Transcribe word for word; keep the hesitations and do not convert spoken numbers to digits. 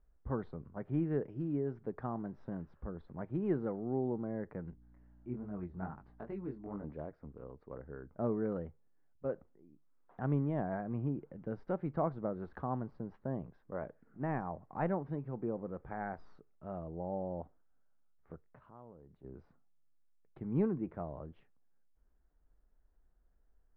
person. Like he's a, he is the common sense person. Like he is a rural American, even though he's not. I think he was born in Jacksonville. That's what I heard. Oh, really? But I mean, yeah. I mean, he the stuff he talks about is just common sense things. Right. Now, I don't think he'll be able to pass a law for colleges, community college.